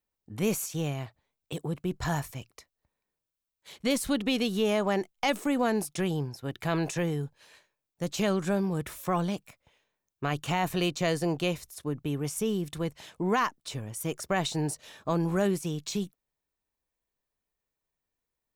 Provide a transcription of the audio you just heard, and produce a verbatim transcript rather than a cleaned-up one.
This year, it would be perfect. This would be the year when everyone's dreams would come true. The children would frolic. My carefully chosen gifts would be received with rapturous expressions on rosy cheeks.